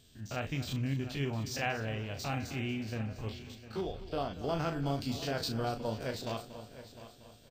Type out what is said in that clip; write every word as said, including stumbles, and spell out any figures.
But I think from noon to two on Saturday, uh, signing C Ds and posters. Cool, done. one hundred Monkeys, Jackson, Rathbone. Thanks a lot.